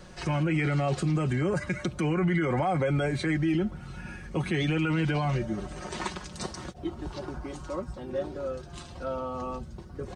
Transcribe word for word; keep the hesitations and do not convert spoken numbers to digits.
Şu anda yerin altında diyor. Doğru biliyorum ama ben de şey değilim. Okey, ilerlemeye devam ediyoruz. It is the paint first and then the uh, the